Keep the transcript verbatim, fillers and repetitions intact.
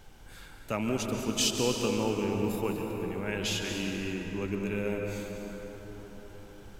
тому, что хоть что-то новое выходит, понимаешь? И благодаря